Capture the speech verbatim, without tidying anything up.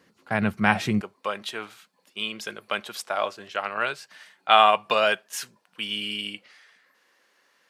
kind of mashing a bunch of themes and a bunch of styles and genres. Uh, but we